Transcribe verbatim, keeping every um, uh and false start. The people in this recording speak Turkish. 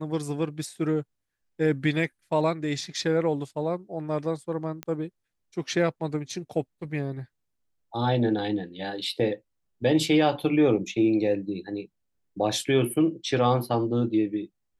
ıvır zıvır bir sürü e, binek falan değişik şeyler oldu falan. Onlardan sonra ben tabii çok şey yapmadığım için koptum yani. Aynen aynen ya işte ben şeyi hatırlıyorum şeyin geldiği hani başlıyorsun Çırağan Sandığı diye bir